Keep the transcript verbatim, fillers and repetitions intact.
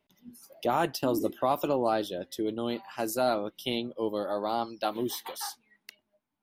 God tells the prophet Elijah to anoint Hazael king over Aram Damascus.